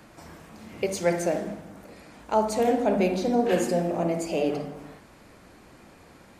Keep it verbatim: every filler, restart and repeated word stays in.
It's written, I'll turn conventional wisdom on its head.